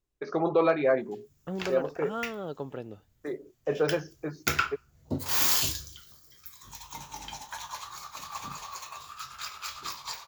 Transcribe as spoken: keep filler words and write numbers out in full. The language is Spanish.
es como un dólar y algo. Ah, un dólar. Que, ah, comprendo. Sí, entonces es, es